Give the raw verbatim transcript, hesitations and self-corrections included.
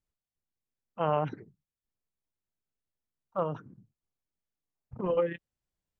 हाँ हाँ। वही।